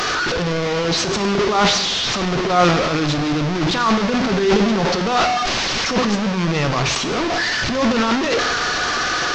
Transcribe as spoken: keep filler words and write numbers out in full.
e, işte tanıdıklar, tanıdıklar aracılığıyla büyürken anladığım kadarıyla bir noktada çok hızlı büyümeye başlıyor. Ve o dönemde